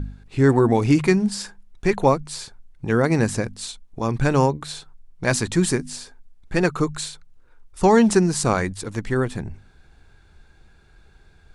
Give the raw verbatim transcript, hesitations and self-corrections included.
Here were Mohicans, Pequots, Narragansetts, Wampanoags, Massachusetts, Penacooks, thorns in the sides of the Puritan.